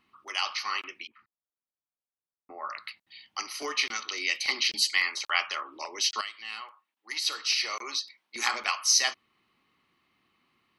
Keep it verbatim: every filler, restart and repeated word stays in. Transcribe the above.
without trying to be humoric. Unfortunately, attention spans are at their lowest right now. Research shows you have about seven